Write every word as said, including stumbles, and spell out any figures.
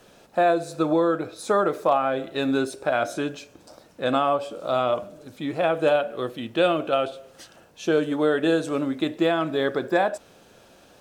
has the word certify in this passage. And I'll, uh, if you have that, or if you don't, I'll show you where it is when we get down there. But that's